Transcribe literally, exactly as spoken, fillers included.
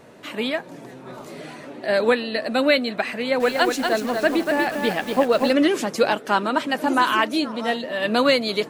البحرية والمواني البحرية والأنشطة المرتبطة بها. هو لما نجمش نعطيو أرقام، ما احنا ثم عديد من المواني اللي